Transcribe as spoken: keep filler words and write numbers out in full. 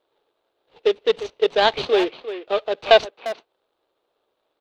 It, it's, it's actually a, a test